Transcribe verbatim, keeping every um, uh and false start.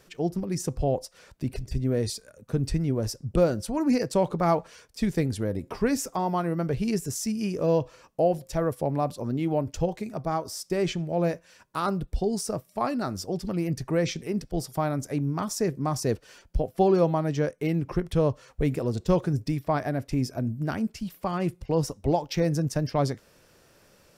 which ultimately supports the continuous continuous burn. So what are we here to talk about? Two things really. Chris Armani, remember, he is the C E O of Terraform Labs on the new one, talking about Station Wallet and Pulsar Finance, ultimately integration into Pulsar Finance, a massive, massive portfolio manager in crypto where you get loads of tokens, DeFi, N F Ts, and ninety-five plus blockchains and centralized